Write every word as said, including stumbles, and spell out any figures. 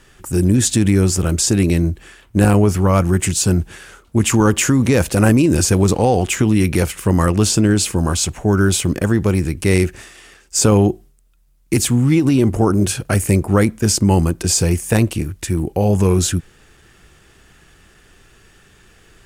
The new studios that I'm sitting in now with Rod Richardson, which were a true gift. And I mean this, it was all truly a gift from our listeners, from our supporters, from everybody that gave. So it's really important, I think, right this moment to say thank you to all those who